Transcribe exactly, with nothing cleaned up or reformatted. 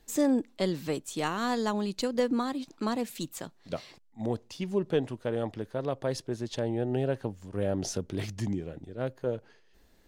În Elveția, la un liceu de mare, mare fiță. Da. Motivul pentru care eu am plecat la paisprezece ani nu era că vroiam să plec din Iran, era că